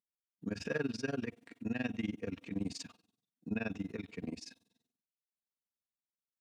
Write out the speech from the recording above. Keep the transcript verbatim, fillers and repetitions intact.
مثال ذلك نادي الكنيسة. نادي الكنيسة